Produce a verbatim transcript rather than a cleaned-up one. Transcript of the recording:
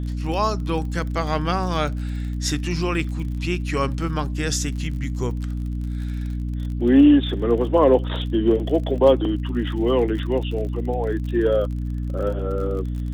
Donc apparemment, euh, c'est toujours les coups de pied qui ont un peu manqué à cette équipe du C O P. Oui, c'est malheureusement. Alors, il y a eu un gros combat de tous les joueurs. Les joueurs ont vraiment été... Euh, euh,